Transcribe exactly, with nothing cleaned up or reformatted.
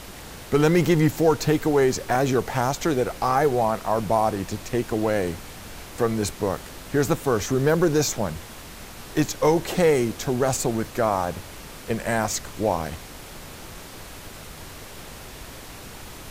But let me give you four takeaways as your pastor that I want our body to take away from this book. Here's the first. Remember this one. It's okay to wrestle with God and ask why.